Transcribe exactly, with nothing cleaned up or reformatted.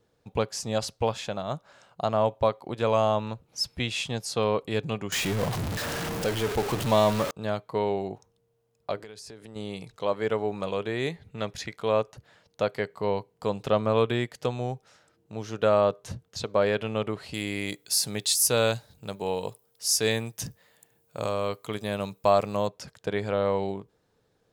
komplexní a splašená a naopak udělám spíš něco jednoduššího. Takže pokud mám nějakou agresivní klavírovou melodii například, tak jako kontramelodii k tomu můžu dát třeba jednoduchý smyčce nebo synth, klidně jenom pár not, který hrajou